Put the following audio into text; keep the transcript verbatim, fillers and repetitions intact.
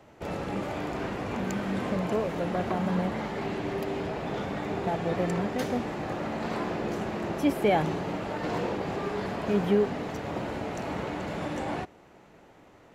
Untuk beberapa menit taburin apa tuh? Cheese ya, keju.